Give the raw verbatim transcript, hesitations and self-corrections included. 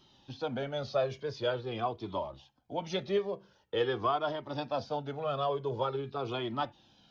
Também mensagens especiais em outdoors. O objetivo é elevar a representação de Blumenau e do Vale do Itajaí na